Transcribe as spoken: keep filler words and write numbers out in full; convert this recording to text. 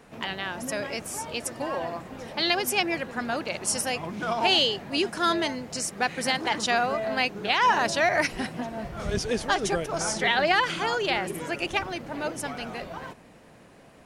I don't know. So it's it's cool. And I would say I'm here to promote it. It's just like, oh, no. hey, will you come and just represent that show? I'm like, yeah, sure. It's, it's really a trip great. to Australia? Hell yes. It's like I can't really promote something that